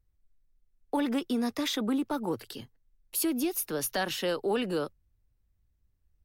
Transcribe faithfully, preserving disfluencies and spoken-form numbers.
Ольга и Наташа были погодки. Все детство старшая Ольга